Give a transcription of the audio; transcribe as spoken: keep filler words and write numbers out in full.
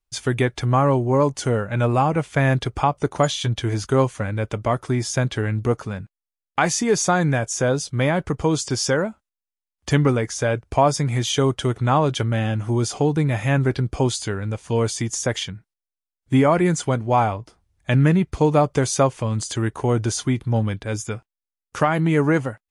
Forget Tomorrow World Tour and allowed a fan to pop the question to his girlfriend at the Barclays Center in Brooklyn. I see a sign that says, "May I propose to Sarah?" Timberlake said, pausing his show to acknowledge a man who was holding a handwritten poster in the floor seats section. The audience went wild, and many pulled out their cell phones to record the sweet moment as the "Cry Me a River"